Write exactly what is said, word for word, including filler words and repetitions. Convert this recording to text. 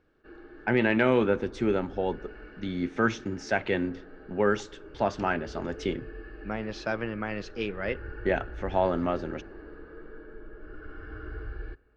I mean, I know that the two of them hold the first and second worst plus minus on the team. Minus seven and minus eight, right? Yeah, for Hall and Muzzin.